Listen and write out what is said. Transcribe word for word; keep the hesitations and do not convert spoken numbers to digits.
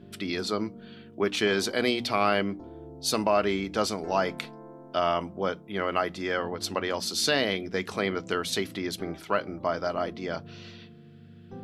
deism, which is any time somebody doesn't like um, what, you know, an idea or what somebody else is saying, they claim that their safety is being threatened by that idea.